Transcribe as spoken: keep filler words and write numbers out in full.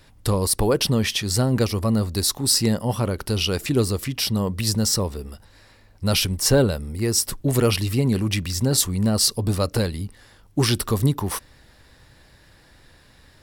To społeczność zaangażowana w dyskusję o charakterze filozoficzno-biznesowym. Naszym celem jest uwrażliwienie ludzi biznesu i nas, obywateli, użytkowników